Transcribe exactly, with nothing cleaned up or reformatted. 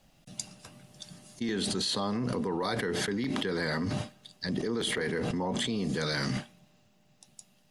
He is the son of the writer Philippe Delerme and illustrator Martine Delerme.